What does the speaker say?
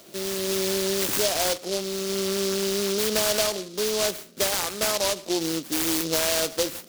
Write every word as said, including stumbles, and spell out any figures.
أنشأكم من الأرض واستعمركم فيها